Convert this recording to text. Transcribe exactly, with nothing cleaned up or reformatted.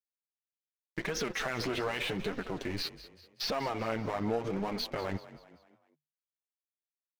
Because of transliteration difficulties, some are known by more than one spelling.